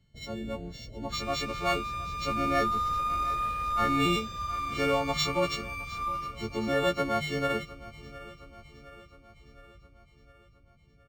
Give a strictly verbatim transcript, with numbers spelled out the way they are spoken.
ומחשבה שבכלל שבלב אני זה לא המחשבות שלי. זאת אומרת המאפיינות